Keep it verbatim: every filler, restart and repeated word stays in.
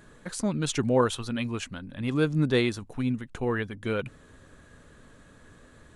Excellent Mister Morris was an Englishman, and he lived in the days of Queen Victoria the Good.